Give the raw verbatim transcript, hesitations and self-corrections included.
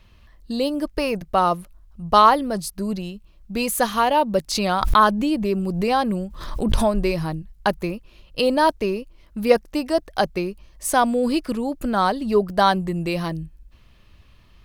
ਲਿੰਗ ਭੇਦਭਾਵ, ਬਾਲ ਮਜ਼ਦੂਰੀ, ਬੇਸਹਾਰਾ ਬੱਚਿਆਂ ਆਦਿ ਦੇ ਮੁੱਦਿਆਂ ਨੂੰ ਉਠਾਉਂਦੇ ਹਨ ਅਤੇ ਇਨ੍ਹਾਂ ਤੇ ਵਿਅਕਤੀਗਤ ਅਤੇ ਸਮੂਹਿਕ ਰੂਪ ਨਾਲ ਯੋਗਦਾਨ ਦਿੰਦੇ ਹਨ।